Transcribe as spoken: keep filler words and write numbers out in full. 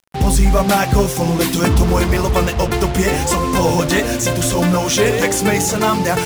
Ozývám mikrofon, lituje to moje milované obdobie. Som v pohode, si tu so mnou, že tak smej sa na mňa.